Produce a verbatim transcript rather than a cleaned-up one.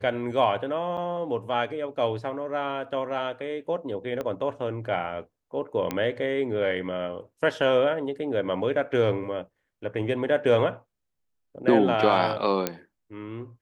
cần gõ cho nó một vài cái yêu cầu xong nó ra cho ra cái code, nhiều khi nó còn tốt hơn cả code của mấy cái người mà fresher á, những cái người mà mới ra trường, mà lập trình viên mới ra trường á. Nên Đủ là chòa ơi. ừ,